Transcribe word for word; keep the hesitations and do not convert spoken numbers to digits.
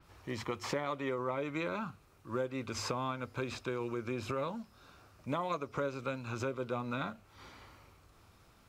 He's got Saudi Arabia ready to sign a peace deal with Israel. No other president has ever done that.